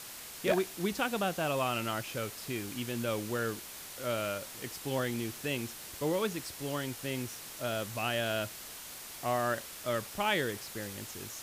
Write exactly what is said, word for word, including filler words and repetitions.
Yeah, yeah. We, we talk about that a lot on our show, too, even though we're uh, exploring new things. But we're always exploring things uh, via our, our prior experiences.